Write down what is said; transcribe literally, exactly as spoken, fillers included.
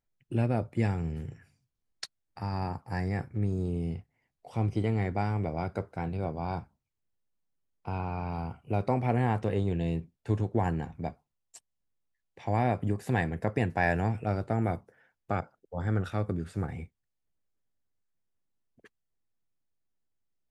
แล้วแบบอย่างอ่าไอ้อะมีความคิดยังไงบ้างแบบว่ากับการที่แบบว่าอ่าเราต้องพัฒนาตัวเองอยู่ในทุกๆวันอะแบบเพราะว่าแบบยุคสมัยมันก็เปลี่ยนไปอะเนาะเราก็ต้องแบบปรับตัวให้มันเข้ากับยุคสมัย